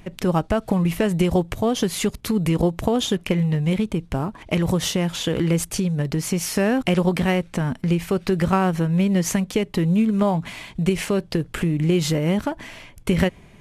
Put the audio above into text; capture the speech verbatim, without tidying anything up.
n'acceptera pas qu'on lui fasse des reproches, surtout des reproches qu'elle ne méritait pas. Elle recherche l'estime de ses sœurs, elle regrette les fautes graves mais ne s'inquiète nullement des fautes plus légères. Thérèse